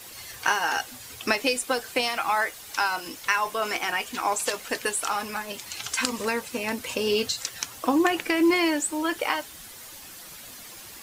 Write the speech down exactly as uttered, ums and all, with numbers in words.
uh, my Facebook fan art um, album, and I can also put this on my Tumblr fan page. Oh my goodness, look at